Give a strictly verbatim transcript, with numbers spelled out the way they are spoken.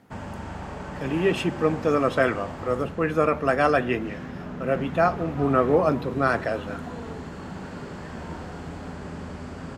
Calia eixir prompte de la selva, però després de replegar la llenya, per evitar un bonegó en tornar a casa.